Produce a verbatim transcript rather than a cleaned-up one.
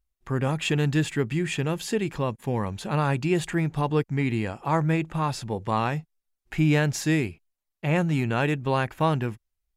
Production and distribution of City Club forums on IdeaStream Public Media are made possible by P N C and the United Black Fund of